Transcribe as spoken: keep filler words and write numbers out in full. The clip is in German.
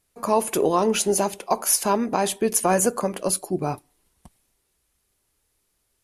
verkaufte Orangensaft Oxfam beispielsweise kommt aus Kuba.